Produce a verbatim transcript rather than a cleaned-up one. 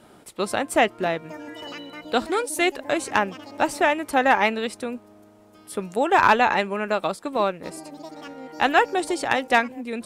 Es bloß ein Zelt bleiben. Doch nun seht euch an, was für eine tolle Einrichtung zum Wohle aller Einwohner daraus geworden ist. Erneut möchte ich allen danken, die uns